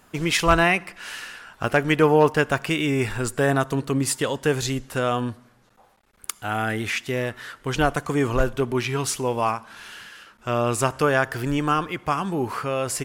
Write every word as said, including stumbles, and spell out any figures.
myšlenek. A tak mi dovolte taky i zde na tomto místě otevřít um, a ještě možná takový vhled do Božího slova uh, za to, jak vnímám i Pán Bůh uh, si